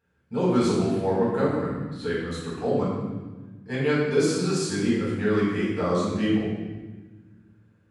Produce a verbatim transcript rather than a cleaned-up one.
No visible form of government, say Mister Pullman, and yet this is a city of nearly eight thousand people.